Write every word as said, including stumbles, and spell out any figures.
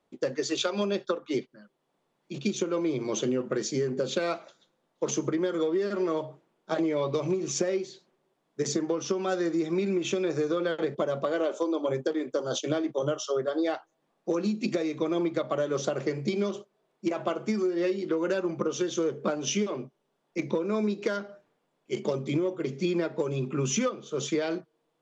que se llamó Néstor Kirchner y que hizo lo mismo, señor presidente. Allá por su primer gobierno, año dos mil seis, desembolsó más de diez mil millones de dólares para pagar al Fondo Monetario Internacional y poner soberanía política y económica para los argentinos, y a partir de ahí lograr un proceso de expansión económica que continuó Cristina con inclusión social